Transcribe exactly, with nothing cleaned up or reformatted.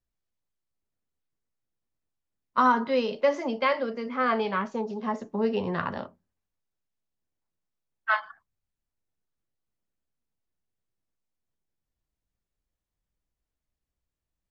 啊，对，但是你单独在他那里拿现金，他是不会给你拿的。